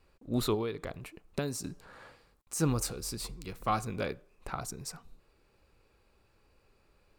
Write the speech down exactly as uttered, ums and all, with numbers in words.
无所谓的感觉。但是这么扯的事情也发生在他身上。